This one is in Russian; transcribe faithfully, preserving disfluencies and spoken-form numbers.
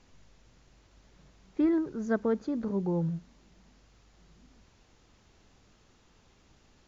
фильм заплати другому